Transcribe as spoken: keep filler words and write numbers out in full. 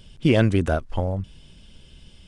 He envied that poem.